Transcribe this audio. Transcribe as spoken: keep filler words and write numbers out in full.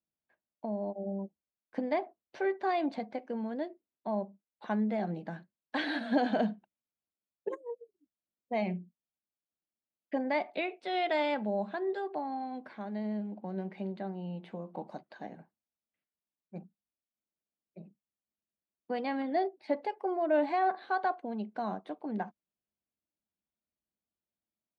어 근데 풀타임 재택근무는 어 반대합니다. 네. 근데 일 주일에 뭐 한두 번 가는 거는 굉장히 좋을 것 같아요. 네. 네. 왜냐면은 재택근무를 해야 하다 보니까 쪼끔 나